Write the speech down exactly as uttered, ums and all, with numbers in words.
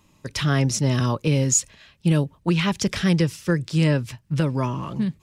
times now is, you know, we have to kind of forgive the wrong. Hmm.